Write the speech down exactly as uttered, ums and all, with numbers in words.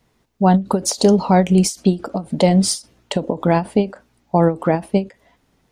One could still hardly speak of dense topographic, orographic,